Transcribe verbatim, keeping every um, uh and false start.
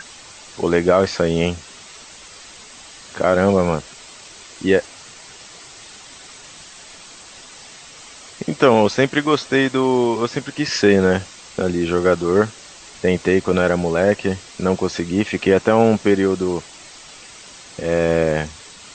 Pô, legal isso aí, hein? Caramba, mano. E é... Então, eu sempre gostei do. Eu sempre quis ser, né? Ali, jogador. Tentei quando eu era moleque, não consegui. Fiquei até um período